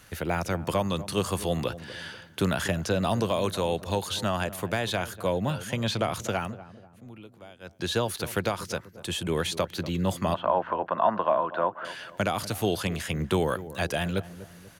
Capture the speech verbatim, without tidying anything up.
Even later brandend teruggevonden. Toen agenten een andere auto op hoge snelheid voorbij zagen komen, gingen ze erachteraan. Vermoedelijk waren het dezelfde verdachten. Tussendoor stapte die nogmaals over op een andere auto, maar de achtervolging ging door. Uiteindelijk